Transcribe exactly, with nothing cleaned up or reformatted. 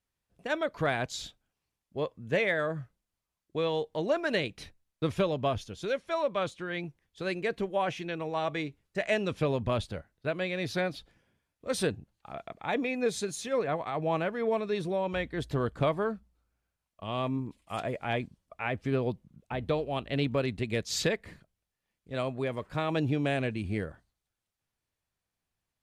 Democrats, well, there will eliminate the filibuster. So they're filibustering so they can get to Washington and lobby to end the filibuster. Does that make any sense? Listen, I, I mean this sincerely. I, I want every one of these lawmakers to recover. Um, I, I, I feel I don't want anybody to get sick. You know, we have a common humanity here.